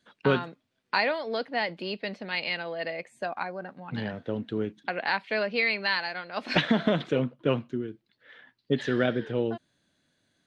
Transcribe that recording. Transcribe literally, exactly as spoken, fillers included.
But um, I don't look that deep into my analytics, so I wouldn't want to. Yeah, don't do it. After hearing that, I don't know if I don't don't do it. It's a rabbit hole.